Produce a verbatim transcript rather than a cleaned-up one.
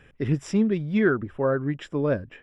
It had seemed a year before I'd reached the ledge.